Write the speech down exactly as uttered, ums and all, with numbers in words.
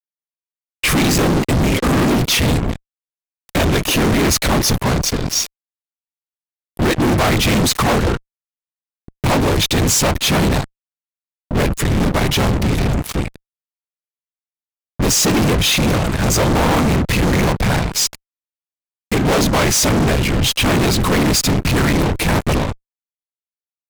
treason in the early Qing, and the curious consequences. Written by James Carter. Published in SupChina. Read for you by John D. Van Fleet. The city of Xi'an has a long imperial past. It was by some measures China's greatest imperial capital.